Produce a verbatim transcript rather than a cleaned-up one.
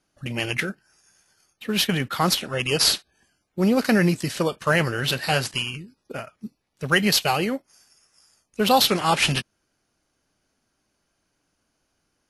Property Manager. So we're just going to do constant radius. When you look underneath the fillet parameters, it has the, uh, the radius value. There's also an option to